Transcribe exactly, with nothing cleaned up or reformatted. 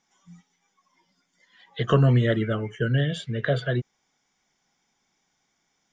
Ekonomiari dagokionez, nekazaritza eta abeltzaintza dira nagusi.